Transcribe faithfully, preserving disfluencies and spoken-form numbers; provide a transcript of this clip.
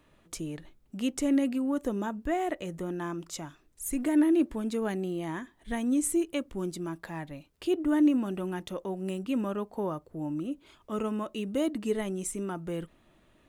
tir. Gite ne giwuotho maber e dho nam cha. Sigana ni puonjowa niya, ranyisi e puonj makare. Kidwa ni mondo ng'ato ong'e gimoro koa kuomi, oromo ibed gi ranyisi maber.